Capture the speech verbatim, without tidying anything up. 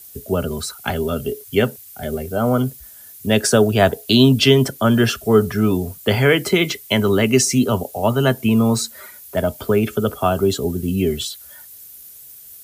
Recuerdos. I love it. Yep, I like that one. Next up, we have Agent underscore Drew. The heritage and the legacy of all the Latinos that have played for the Padres over the years.